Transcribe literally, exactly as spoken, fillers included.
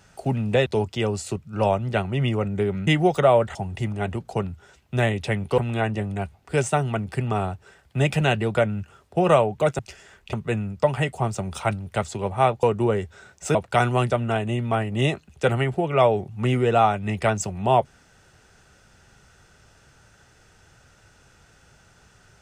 คุณได้โตเกียวสุดร้อนอย่างไม่มีวันลืมที่พวกเราของทีมงานทุกคนในแทงโก้ทำงานอย่างหนักเพื่อสร้างมันขึ้นมาในขณะเดียวกันพวกเราก็จะจำเป็นต้องให้ความสำคัญกับสุขภาพก็ด้วยซึ่งการวางจำหน่ายในใหม่นี้จะทำให้พวกเรามีเวลาในการส่งมอบ